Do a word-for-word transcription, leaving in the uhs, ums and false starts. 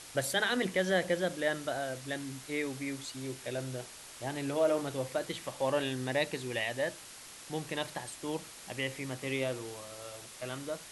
بس انا عامل كذا كذا بلان بقى، بلان A و B و C والكلام ده. يعني اللي هو لو ما توفقتش في حوار المراكز والعيادات، ممكن افتح ستور ابيع فيه ماتيريال و- والكلام ده.